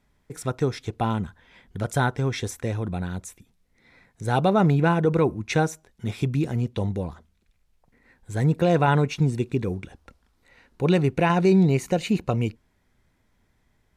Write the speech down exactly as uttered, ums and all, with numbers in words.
svatého Štěpána, dvacátého šestého dvanáctého Zábava mívá dobrou účast, nechybí ani tombola. Zaniklé vánoční zvyky doudleb. Podle vyprávění nejstarších pamětí